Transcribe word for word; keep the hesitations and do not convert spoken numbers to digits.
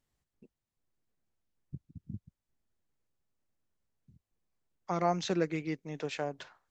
आराम से लगेगी इतनी तो शायद।